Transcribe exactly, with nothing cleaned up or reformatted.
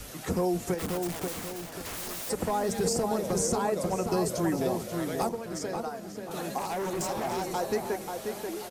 COVID, COVID, surprised there's someone besides one of those three. I'm going to say that I, I, I, I think that I think that.